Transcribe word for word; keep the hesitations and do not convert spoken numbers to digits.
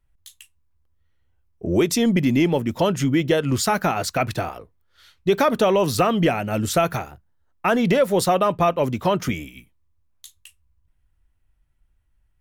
Wetin be the name of the country wey get Lusaka as capital? The capital of Zambia na Lusaka, and e dey for southern part of the country.